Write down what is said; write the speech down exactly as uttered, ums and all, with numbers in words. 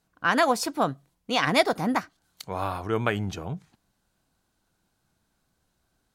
안 하고 싶음 니 안 해도 된다. 와, 우리 엄마 인정.